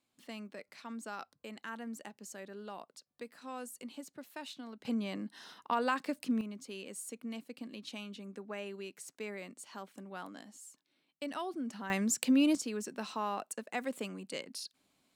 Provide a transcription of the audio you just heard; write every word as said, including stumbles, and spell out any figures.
thing that comes up in Adam's episode a lot, because in his professional opinion, our lack of community is significantly changing the way we experience health and wellness. In olden times, community was at the heart of everything we did.